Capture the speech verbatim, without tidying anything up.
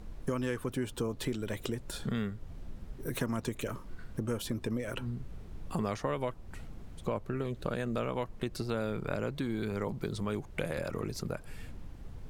Ja, ni har ju fått utstå tillräckligt. Mm. Kan man tycka. Det behövs inte mer. Mm. Annars har det varit skapligt lugnt. Enda har varit lite så där, är det du Robin som har gjort det här och lite sådär.